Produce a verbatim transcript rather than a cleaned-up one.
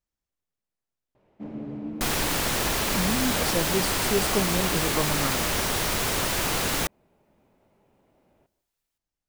Mm, o sea, sí es, sí es común que se coma mal.